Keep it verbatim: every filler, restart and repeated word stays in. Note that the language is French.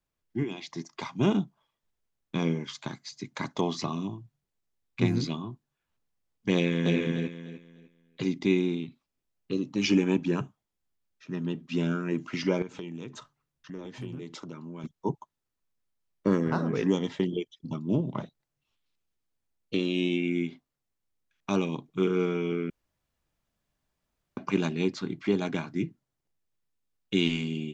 Oui, hein, j'étais gamin, euh, jusqu'à c'était quatorze ans, quinze Mhm. ans. Ben, elle était, elle était, je l'aimais bien. Je l'aimais bien. Et puis, je lui avais fait une lettre. Je lui avais fait une Mhm. lettre d'amour à l'époque. Ah Euh, je lui ouais. avais fait une lettre d'amour, ouais. Et alors, euh, elle a pris la lettre et puis elle a gardé. Et